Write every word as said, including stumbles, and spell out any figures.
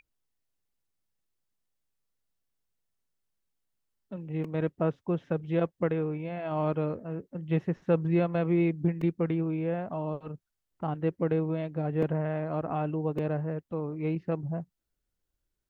जी मेरे पास कुछ सब्जियां पड़ी हुई हैं, और अ, जैसे सब्जियां में भी भिंडी पड़ी हुई है, और कांदे पड़े हुए हैं, गाजर है और आलू वगैरह है, तो यही सब है।